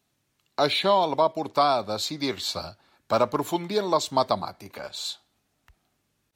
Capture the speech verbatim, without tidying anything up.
Això el va portar a decidir-se per aprofundir en les matemàtiques.